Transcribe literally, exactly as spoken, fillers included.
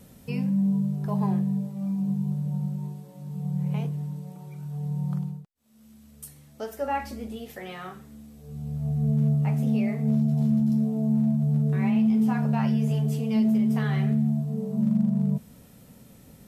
You go home. Alright? Let's go back to the D for now. Back to here. Alright, and talk about using two notes at a time.